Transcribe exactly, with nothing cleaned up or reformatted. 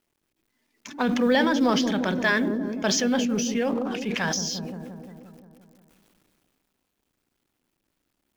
El problema es mostra, per tant, per ser una solució eficaç.